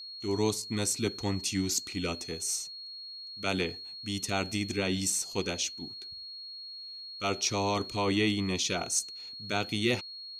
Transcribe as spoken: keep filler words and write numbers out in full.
درست مثل پونتیوس پیلاتس. بله، بی تردید رئیس خودش بود. بر چهار پایه‌ای نشست. بقیه